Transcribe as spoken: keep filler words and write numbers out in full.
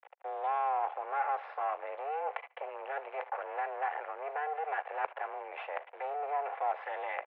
الله مع الصابرین که اینجا دیگه کلا نحن رو میبنده، مطلب تموم میشه. به این میگن فاصله.